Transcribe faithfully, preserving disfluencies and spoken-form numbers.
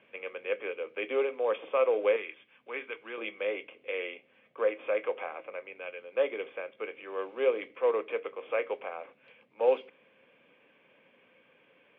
and manipulative. They do it in more subtle ways, ways that really make a great psychopath, and I mean that in a negative sense, but if you're a really prototypical psychopath, most